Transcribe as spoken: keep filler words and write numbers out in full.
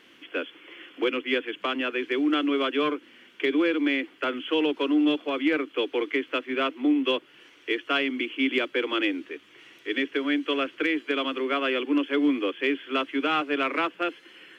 Buenos días, España, desde una Nueva York que duerme tan solo con un ojo abierto porque esta ciudad mundo está en vigilia permanente. En este momento, las tres de la madrugada y algunos segundos, es la ciudad de las razas,